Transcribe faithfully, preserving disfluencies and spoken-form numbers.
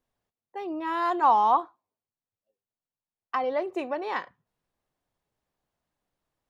แต่งงานเหรออันนี้เรื่องจริงปะเนี่ย